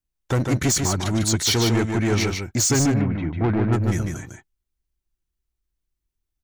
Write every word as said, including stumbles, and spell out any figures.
Там и присматриваются к человеку реже, и сами люди более надменны.